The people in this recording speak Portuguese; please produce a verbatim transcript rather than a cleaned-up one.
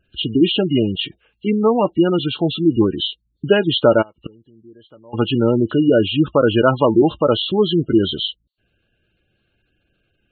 deste ambiente, e não apenas os consumidores. Deve estar apto a entender esta nova dinâmica e agir para gerar valor para suas empresas.